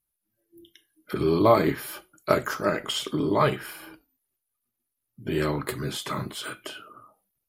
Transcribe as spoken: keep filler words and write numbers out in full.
Life attracts life, the alchemist answered.